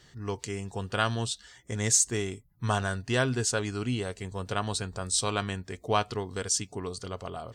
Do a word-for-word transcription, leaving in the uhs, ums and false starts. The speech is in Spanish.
lo que encontramos en este manantial de sabiduría que encontramos en tan solamente cuatro versículos de la palabra.